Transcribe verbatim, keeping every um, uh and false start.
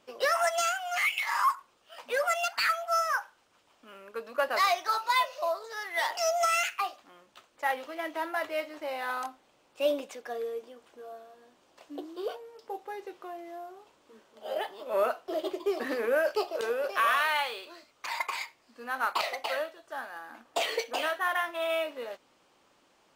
요거는 요거는 방구. 음, 이거 누가 다? 나 이거 빨리 벗으래. 누나. 음. 자, 유근이한테 한마디 해주세요. 생일 축하해요, 유근아. 음, 뽀뽀해줄 거예요. 어? 아이. 누나가 아까 뽀뽀해줬잖아. 누나 사랑해.